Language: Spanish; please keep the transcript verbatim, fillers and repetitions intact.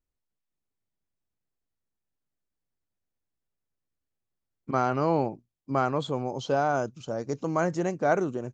Mano, mano, somos, o sea, tú sabes que estos manes tienen carro, tú tienes